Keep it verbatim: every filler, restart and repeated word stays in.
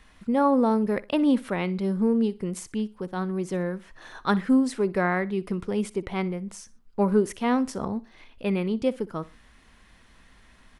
No longer any friend to whom you can speak with unreserve, on whose regard you can place dependence, or whose counsel, in any difficulty,